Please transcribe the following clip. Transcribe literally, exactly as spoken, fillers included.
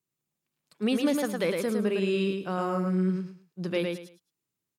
My sme sa v decembri um, dve,